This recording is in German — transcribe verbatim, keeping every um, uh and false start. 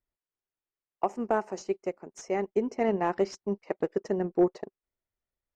Offenbar verschickt der Konzern interne Nachrichten per berittenem Boten.